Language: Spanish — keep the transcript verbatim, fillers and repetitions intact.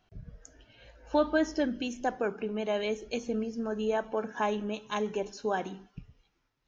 Fue puesto en pista por primera vez ese mismo día por Jaime Alguersuari.